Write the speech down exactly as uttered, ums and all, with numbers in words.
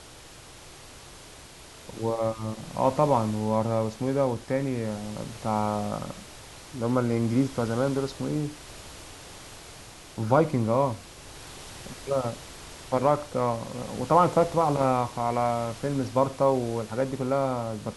و اه طبعا، و- واسمه ايه ده، والتاني آه، بتاع اللي هم الانجليز بتوع زمان دول، اسمه ايه؟ فايكنج، اه. لا، اتفرجت اه. وطبعا اتفرجت بقى على على فيلم سبارتا والحاجات دي كلها.